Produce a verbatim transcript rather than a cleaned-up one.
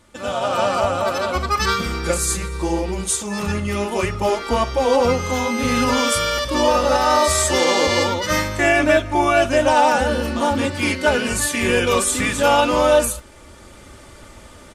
Casi como un sueño voy poco a poco, mi luz, tu abrazo que me puede el alma, me quita el cielo si ya no es